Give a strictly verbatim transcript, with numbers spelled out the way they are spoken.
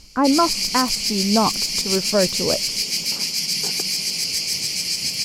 I must ask you not to refer to it.